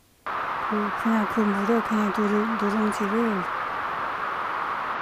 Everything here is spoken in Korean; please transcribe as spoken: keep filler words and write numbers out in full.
그 그냥 그 물에 그냥 누룽, 누룽지를